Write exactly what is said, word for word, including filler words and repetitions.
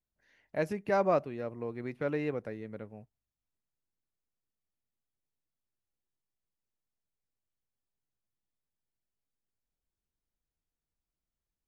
ऐसी क्या बात हुई आप लोगों के बीच, पहले ये बताइए मेरे को।